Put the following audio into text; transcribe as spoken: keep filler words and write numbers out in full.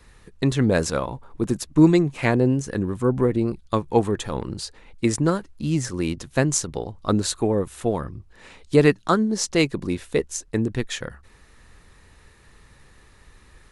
Intermezzo, with its booming cannons and reverberating of overtones, is not easily defensible on the score of form, yet it unmistakably fits in the picture.